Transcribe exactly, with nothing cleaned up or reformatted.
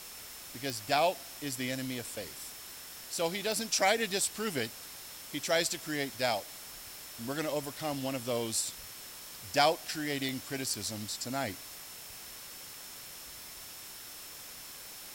because doubt is the enemy of faith. So he doesn't try to disprove it. He tries to create doubt. And we're going to overcome one of those doubt-creating criticisms tonight.